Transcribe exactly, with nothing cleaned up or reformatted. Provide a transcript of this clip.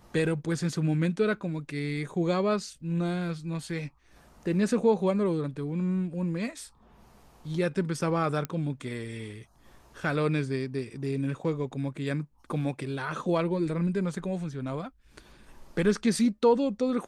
pero pues en su momento era como que jugabas unas, no sé, tenías el juego jugándolo durante un, un mes y ya te empezaba a dar como que jalones de, de, de en el juego, como que ya, no- como que lag o algo, realmente no sé cómo funcionaba, pero es que sí, todo, todo el